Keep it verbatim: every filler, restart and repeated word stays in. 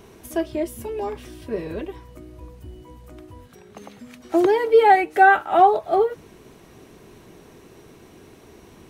So here's some more food. Olivia, it got all over.